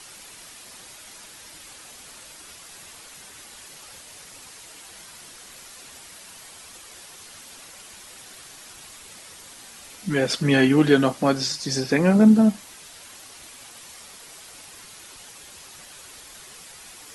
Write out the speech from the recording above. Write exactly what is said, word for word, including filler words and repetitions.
Wer ist Mia Julia nochmal? Das ist diese Sängerin da?